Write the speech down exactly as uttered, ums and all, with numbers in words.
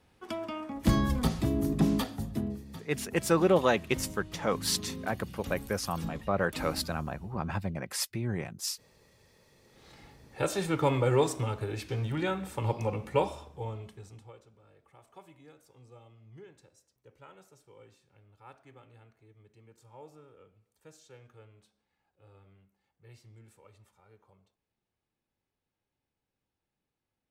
It's it's a little like it's for toast. I could put like this on my butter toast and I'm like, ooh, I'm having an experience. Herzlich willkommen bei Roast Market. Ich bin Julian von Hoppenwort und Ploch und wir sind heute bei Craft Coffee Gear zu unserem Mühlentest. Der Plan ist, dass wir euch einen Ratgeber an die Hand geben, mit dem ihr zu Hause äh, feststellen könnt, ähm, welche Mühle für euch in Frage kommt.